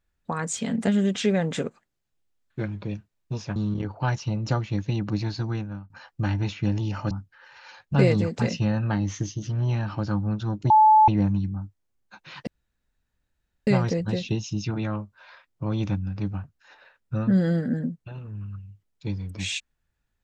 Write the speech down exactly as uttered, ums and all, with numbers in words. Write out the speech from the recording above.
花钱，但是是志愿者。对对，你想，你花钱交学费不就是为了买个学历好吗？那你花对对对钱买实习经验好找工作，不也原理吗？那为什么对对对，学习就要高一等呢？对吧？嗯嗯嗯嗯，嗯，对对对。